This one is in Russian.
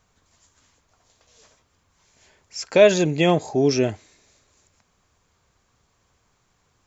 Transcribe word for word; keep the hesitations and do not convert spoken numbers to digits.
с каждым днем хуже